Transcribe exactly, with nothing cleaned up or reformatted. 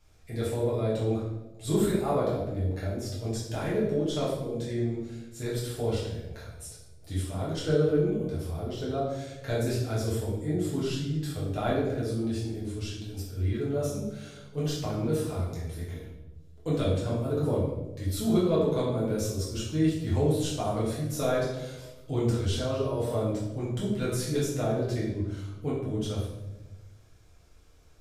in der Vorbereitung so viel Arbeit abnehmen kannst und deine Botschaften und Themen selbst vorstellen kannst. Die Fragestellerin und der Fragesteller kann sich also vom Infosheet, von deinem persönlichen Infosheet inspirieren lassen und spannende Fragen entwickeln. Und damit haben alle gewonnen. Die Zuhörer bekommen ein besseres Gespräch, die Hosts sparen viel Zeit und Rechercheaufwand und du platzierst deine Themen und Botschaften